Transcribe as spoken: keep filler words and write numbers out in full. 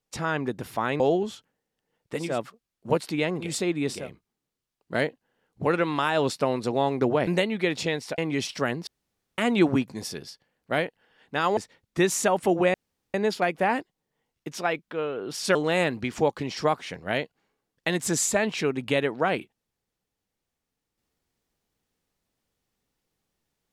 time to define goals, then you what's the end game? You say to yourself, game, right? What are the milestones along the way? And then you get a chance to end your strengths and your weaknesses, right? Now, this self-awareness like that, it's like uh, land before construction, right? And it's essential to get it right.